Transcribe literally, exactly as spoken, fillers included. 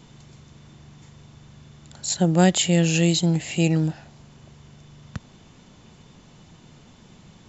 собачья жизнь фильм